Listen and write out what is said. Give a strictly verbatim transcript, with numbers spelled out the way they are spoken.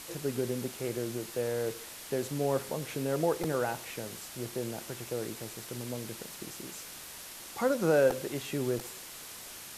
relatively good indicators that there, there's more function, there are more interactions within that particular ecosystem among different species. Part of the, the issue with